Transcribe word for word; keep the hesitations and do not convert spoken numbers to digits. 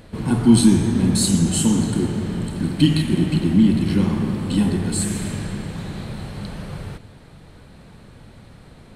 imposée, même s'il me semble que le pic de l'épidémie est déjà bien dépassé.